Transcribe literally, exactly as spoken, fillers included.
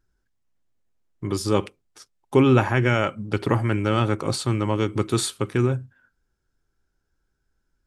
بالظبط. كل حاجة بتروح من دماغك، أصلا دماغك بتصفى كده.